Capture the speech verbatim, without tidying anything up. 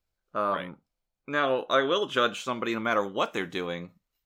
Um, right. Now, I will judge somebody no matter what they're doing,